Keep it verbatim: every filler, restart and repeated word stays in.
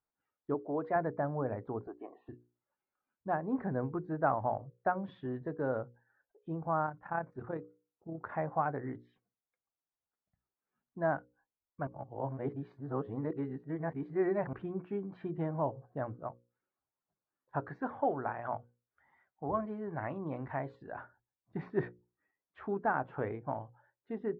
由国家的单位来做这件事。那你可能不知道齁，当时这个樱花它只会估开花的日期。那慢光火雷迪石头型的给日那其实人家平均七天后这样子哦。好，可是后来哦，我忘记是哪一年开始啊，就是出大锤哦，就是